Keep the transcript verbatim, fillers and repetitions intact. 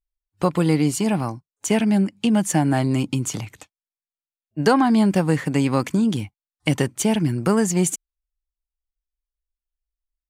Популяризировал термин «эмоциональный интеллект». До момента выхода его книги этот термин был известен